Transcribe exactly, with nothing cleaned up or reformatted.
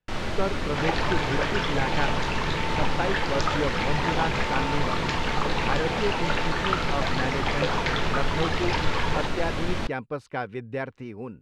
उत्तर प्रदेशको मिरपुर इलाकामा सत्ताइस वर्षीय मन्जुनाथ सान्नु भारतीय इन्स्टिच्युट अफ म्यानेजमेन्ट लखनऊको अत्याधुनिक क्याम्पसका विद्यार्थी हुन्।